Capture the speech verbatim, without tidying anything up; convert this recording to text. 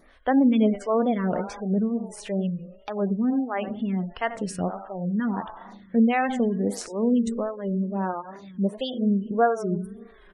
Then the maiden floated out into the middle of the stream, and with one light hand kept herself from falling not. Her narrow shoulders slowly twirling the while, and the faint and rosy